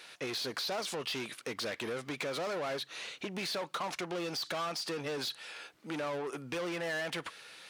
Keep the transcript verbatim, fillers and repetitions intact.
a successful chief executive, because otherwise he'd be so comfortably ensconced in his, you know, billionaire enterprise